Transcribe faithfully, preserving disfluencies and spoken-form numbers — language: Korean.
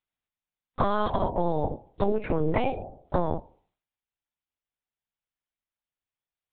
아, 어, 어. 너무 좋은데? 어.